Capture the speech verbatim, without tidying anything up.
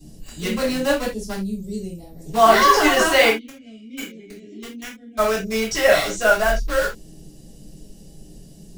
Yeah, but you live with this one, you really never know. Well, I was just gonna say, you don't know me, you never know with me too, so that's perfect.